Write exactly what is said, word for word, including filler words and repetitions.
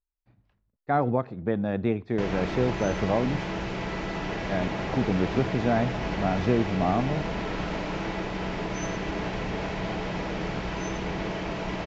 Karel Bak, ik ben uh, directeur uh, sales bij Veronis. En goed om weer terug te zijn, na zeven maanden.